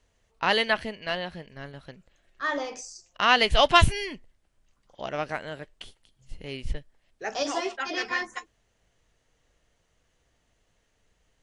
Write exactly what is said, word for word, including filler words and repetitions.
Alle nach hinten, alle nach hinten, alle nach hinten. Alex. Alex, aufpassen! Oh, da war gerade eine Rakete. Lass Ey, soll ich dir den ganzen...